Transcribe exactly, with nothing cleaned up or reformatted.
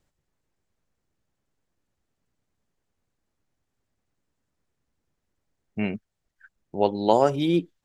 مم. والله